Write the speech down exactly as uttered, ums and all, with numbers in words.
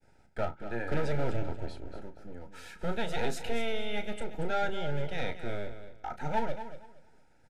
네. 그런 생각을 좀 갖고 있습니다. 그렇군요. 그런데 이제 에스케이에게 좀 고난이 있는 게 그 아, 다가올